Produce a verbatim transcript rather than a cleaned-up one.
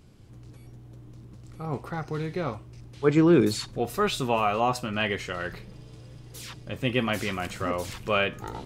Oh crap, where did it go? What'd you lose? Well, first of all, I lost my Mega Shark. I think it might be in my Tro, but